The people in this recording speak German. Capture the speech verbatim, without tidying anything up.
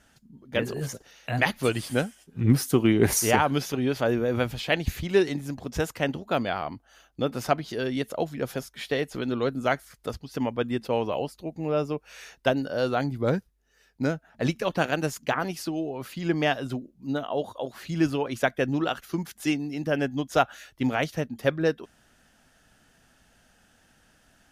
Ganz ist, äh, merkwürdig, ne? Mysteriös. Ja, mysteriös, weil, weil wahrscheinlich viele in diesem Prozess keinen Drucker mehr haben. Ne, das habe ich äh, jetzt auch wieder festgestellt. So, wenn du Leuten sagst, das musst du mal bei dir zu Hause ausdrucken oder so, dann äh, sagen die, was? Ne? Liegt auch daran, dass gar nicht so viele mehr, so, ne, auch, auch viele so, ich sag der null acht fünfzehn Internetnutzer, dem reicht halt ein Tablet